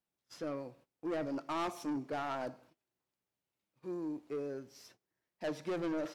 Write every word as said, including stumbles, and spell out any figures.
So we have an awesome God who is has given us